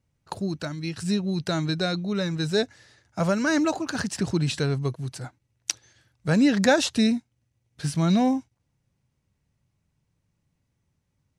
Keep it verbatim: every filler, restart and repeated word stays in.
לקחו אותם והחזירו אותם ודאגו להם וזה, אבל מה, הם לא כל כך הצליחו להשתלב בקבוצה. ואני הרגשתי בזמנו